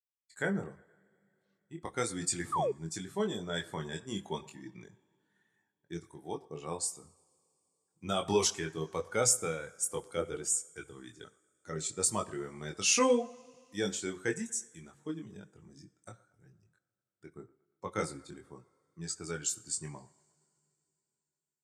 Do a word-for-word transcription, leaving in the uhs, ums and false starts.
камеру и показываю телефон. На телефоне, на айфоне одни иконки видны. Я такой, вот, пожалуйста. На обложке этого подкаста стоп-кадр из этого видео. Короче, досматриваем мы это шоу. Я начинаю выходить, и на входе меня тормозит охранник. Такой, показывай телефон. Мне сказали, что ты снимал.